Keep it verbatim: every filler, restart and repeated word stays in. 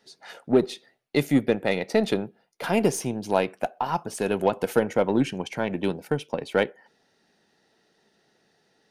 which, if you've been paying attention, kind of seems like the opposite of what the French Revolution was trying to do in the first place, right?